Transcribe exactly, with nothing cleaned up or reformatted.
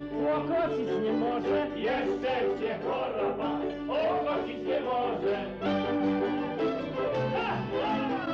Łokocić nie może, jeszcze cię choroba, łokocić nie może.